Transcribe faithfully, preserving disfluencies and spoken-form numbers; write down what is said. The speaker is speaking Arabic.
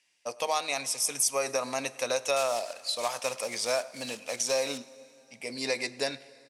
طبعا يعني سلسلة سبايدر مان التلاتة، صراحة تلات أجزاء من الأجزاء الجميلة جدا.